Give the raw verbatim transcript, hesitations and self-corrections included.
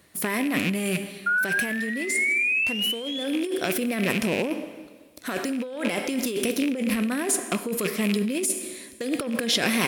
phá nặng nề và Khan Yunis, thành phố lớn nhất ở phía nam lãnh thổ. Họ tuyên bố đã tiêu diệt các chiến binh Hamas ở khu vực Khan Yunis, tấn công cơ sở hạt